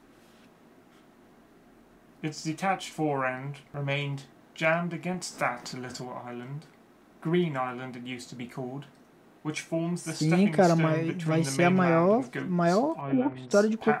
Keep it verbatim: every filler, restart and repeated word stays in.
Its detached fore end remained jammed against that little island, Green Island it used to be called, which forms the Sim, stepping cara, stone between vai the ser a maior, maior história de